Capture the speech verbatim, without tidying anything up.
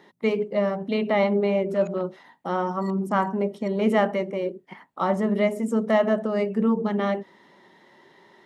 play a, play time में जब अ, हम साथ में खेलने जाते थे और जब रेसेस होता था तो एक ग्रुप बना